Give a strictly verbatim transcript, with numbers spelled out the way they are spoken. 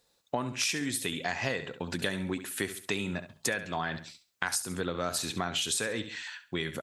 On Tuesday, ahead of the game week fifteen deadline, Aston Villa versus Manchester City, with